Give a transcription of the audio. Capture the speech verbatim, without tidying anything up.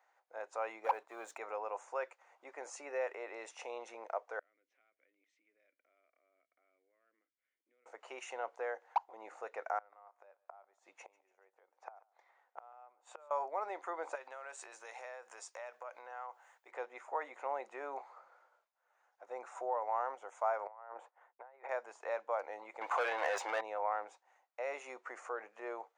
That's all you got to do is give it a little flick. You can see that it is changing up there on the top, and you see that uh, uh, alarm notification up there. When you flick it on and off, that obviously changes right there at the top. Um, so one of the improvements I noticed is they have this add button now, because before you can only do, I think, four alarms or five alarms. Now you have this add button, and you can put in as many alarms as you prefer to do.